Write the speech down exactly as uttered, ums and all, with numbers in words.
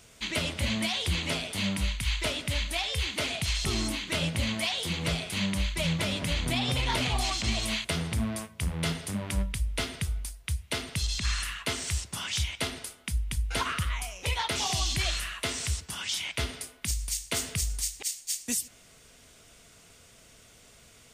This